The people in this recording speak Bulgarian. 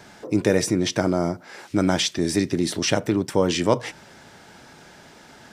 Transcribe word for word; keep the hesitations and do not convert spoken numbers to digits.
интересни неща на, на нашите зрители и слушатели от твоя живот.